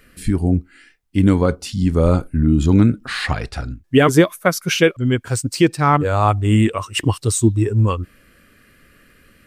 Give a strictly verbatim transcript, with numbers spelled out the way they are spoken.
Führung innovativer Lösungen scheitern. Wir haben sehr oft festgestellt, wenn wir präsentiert haben, ja, nee, ach, ich mache das so wie immer.